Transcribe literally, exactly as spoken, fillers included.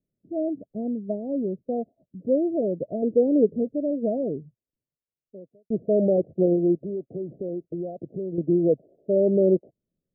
intent and value. So, David and Danny, take it away. So thank you so much, Lee. We do appreciate the opportunity to do what so many